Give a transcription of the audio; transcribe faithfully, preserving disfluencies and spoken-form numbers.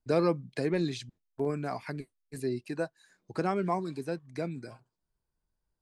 درب تقريبا لشبونه او حاجه زي كده، وكان عامل معاهم انجازات جامده.